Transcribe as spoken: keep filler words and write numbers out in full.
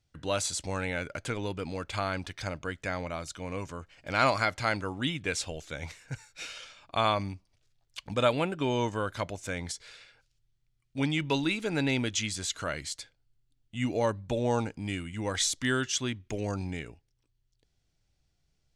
blessed this morning. I, I took a little bit more time to kind of break down what I was going over, and I don't have time to read this whole thing. um, but I wanted to go over a couple things. When you believe in the name of Jesus Christ, you are born new. You are spiritually born new.